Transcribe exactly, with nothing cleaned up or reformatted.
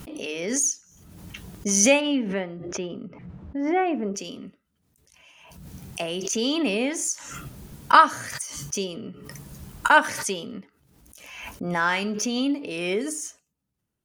is zeventien. zeventien. eighteen is achttien. achttien. nineteen is